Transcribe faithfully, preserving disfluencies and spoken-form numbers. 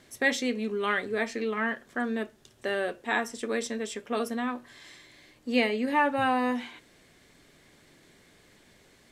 Especially if you learn, you actually learn from the, the past situation that you're closing out. Yeah, you have a...